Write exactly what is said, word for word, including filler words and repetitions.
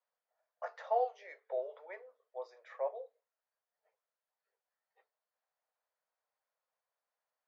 I told you Baldwin was in trouble.